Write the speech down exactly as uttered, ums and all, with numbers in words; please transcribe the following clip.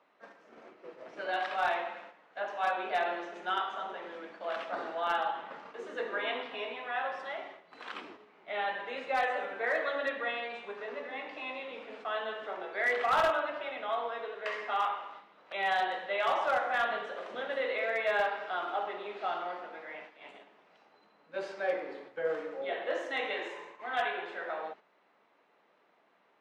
So that's why that's why we have it. This is not something we would collect from the wild. This is a Grand Canyon rattlesnake. And these guys have a very limited range within the Grand Canyon. You can find them from the very bottom of the canyon all the way to the very top. And they also are found in a limited area um, up in Utah north of the Grand Canyon. This snake is very old. Yeah, this snake is, we're not even sure how old.